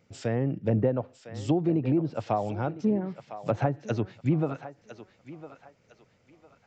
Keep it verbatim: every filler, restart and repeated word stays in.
Fällen, wenn der noch so wenig Lebenserfahrung hat, ja. was heißt, also wie wir